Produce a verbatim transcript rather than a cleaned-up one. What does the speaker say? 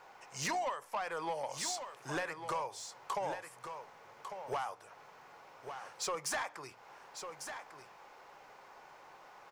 Your fighter lost. Your fighter Let it lost. go. Cough. Let it go. Cough. Wilder. Wow. So exactly. So exactly.